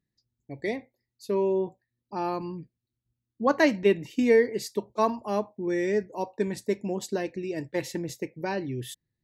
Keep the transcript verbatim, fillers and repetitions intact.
Okay, so um, what I did here is to come up with optimistic, most likely, and pessimistic values.